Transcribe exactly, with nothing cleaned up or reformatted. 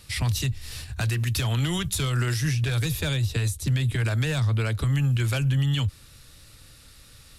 Le chantier a débuté en août. Le juge des référés a estimé que la maire de la commune de Val-de-Mignon